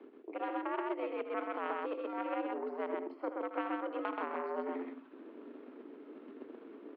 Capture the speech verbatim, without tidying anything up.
Gran parte dei deportati muore a Gusen sotto campo di Mauthausen.